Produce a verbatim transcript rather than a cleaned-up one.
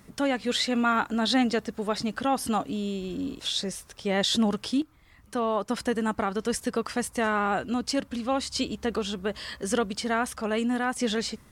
To jak już się ma narzędzia typu właśnie krosno i wszystkie sznurki, to, to wtedy naprawdę to jest tylko kwestia no, cierpliwości i tego, żeby zrobić raz, kolejny raz. Jeżeli się